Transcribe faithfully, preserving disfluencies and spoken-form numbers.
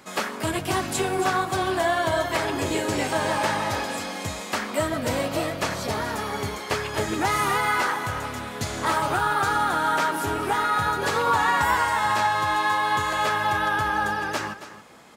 Gonna capture all the love in the universe. Gonna make it shine and wrap our arms around the world.